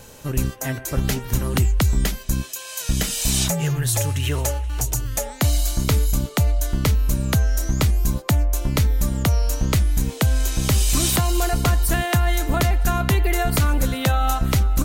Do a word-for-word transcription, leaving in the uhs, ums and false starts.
and Pradeep Dhanori. Human Studio.